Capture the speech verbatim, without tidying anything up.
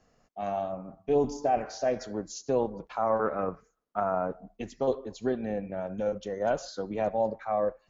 um, build static sites with still the power of uh, it's built. It's written in uh, Node.js, so we have all the power